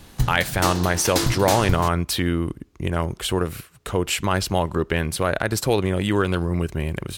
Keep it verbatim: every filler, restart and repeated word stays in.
I found myself drawing on to, you know, sort of coach my small group in. So I, I just told him, you know, you were in the room with me, and it was